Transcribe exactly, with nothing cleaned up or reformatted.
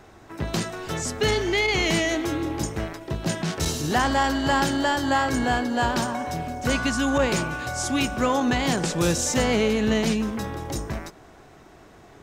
spinning. La la la la la la la. Take us away, sweet romance, we're sailing.